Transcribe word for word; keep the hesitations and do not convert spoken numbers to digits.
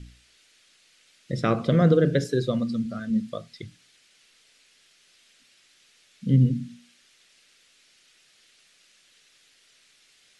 Esatto, ma dovrebbe essere su Amazon Prime, infatti. Mhm.